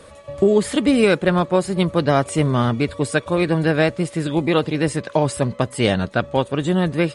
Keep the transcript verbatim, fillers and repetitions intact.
U Srbiji je prema posljednjim podacima bitku sa kovid devetnaest izgubilo trideset osam pacijenata. Potvrđeno je